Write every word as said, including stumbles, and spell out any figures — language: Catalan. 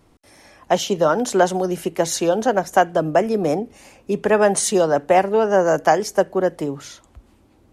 Així doncs, les modificacions en estat d'envelliment i prevenció de pèrdua de detalls decoratius.